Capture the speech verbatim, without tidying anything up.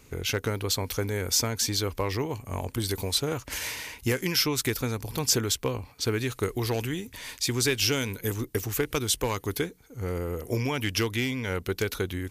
Chacun doit s'entraîner cinq six heures par jour, en plus des concerts. Il y a une chose qui est très importante, c'est le sport. Ça veut dire qu'aujourd'hui, si vous êtes jeune et vous ne faites pas de sport à côté, euh, au moins du jogging, euh, peut-être du